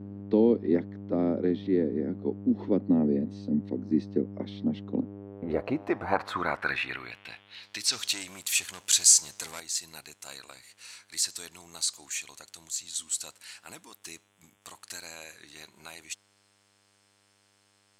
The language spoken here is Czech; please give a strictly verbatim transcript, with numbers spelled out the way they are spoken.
to, jak ta režie je jako úchvatná věc, jsem fakt zjistil až na škole. Jaký typ herců rád režírujete? Ty, co chtějí mít všechno přesně, trvají si na detailech. Když se to jednou naskoušelo, tak to musí zůstat. A nebo ty, pro které je na jevišti